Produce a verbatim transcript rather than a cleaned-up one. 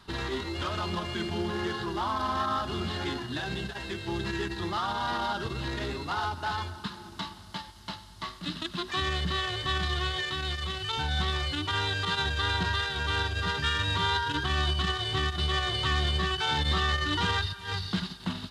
Вчора ти будеш ладушки, для меня ты будешь ладушкой, лада.